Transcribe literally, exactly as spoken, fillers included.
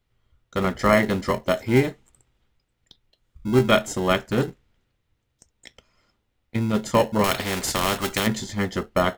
Gonna drag and drop that here. With that selected, in the top right hand side, we're going to change it back